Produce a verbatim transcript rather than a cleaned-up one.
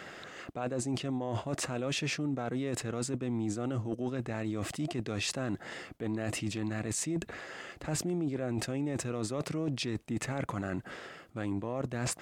بعد از اینکه ماها تلاششون برای اعتراض به میزان حقوق دریافتی که داشتن به نتیجه نرسید، تصمیم میگیرن تا این اعتراضات رو جدی‌تر کنن و این بار دست